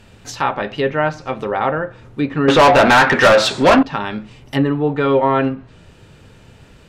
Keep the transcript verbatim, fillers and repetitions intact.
top I P address of the router, we can resolve that M A C address one time, and then we'll go on